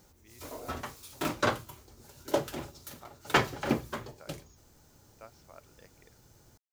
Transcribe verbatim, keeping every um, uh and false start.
Das war lecker.